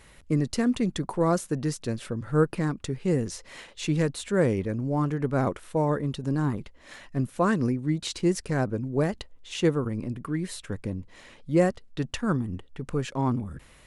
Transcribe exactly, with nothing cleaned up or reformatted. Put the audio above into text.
In attempting to cross the distance from her camp to his, she had strayed and wandered about far into the night, and finally reached his cabin wet, shivering, and grief-stricken, yet determined to push onward.